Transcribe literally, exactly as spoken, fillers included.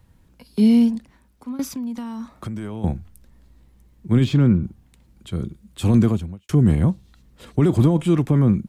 예, 고맙습니다. 근데요, 은희 씨는 저, 저런 데가 정말 처음이에요? 원래 고등학교 졸업하면